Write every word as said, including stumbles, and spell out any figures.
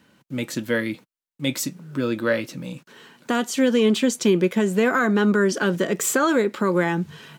makes it very, makes it really gray to me. That's really interesting because there are members of the Accelerate program